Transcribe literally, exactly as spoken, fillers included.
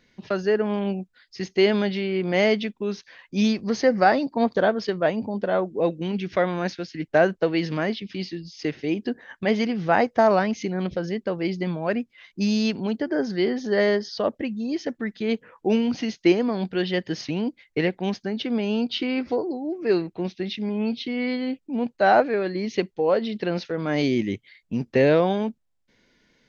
fazer um sistema de médicos e você vai encontrar, você vai encontrar algum de forma mais facilitada, talvez mais difícil de ser feito, mas ele vai estar tá lá ensinando a fazer, talvez demore, e muitas das vezes é só preguiça, porque um sistema, um projeto assim, ele é constantemente volúvel, constantemente mutável ali, você pode transformar ele. Então,